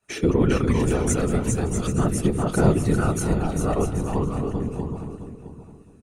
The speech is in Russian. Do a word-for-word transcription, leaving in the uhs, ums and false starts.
Общую роль Организации Объединенных Наций в координации международных форумов.